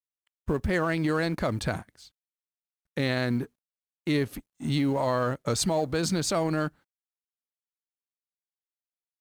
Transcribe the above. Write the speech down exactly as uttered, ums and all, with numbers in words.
preparing your income tax. And if you are a small business owner,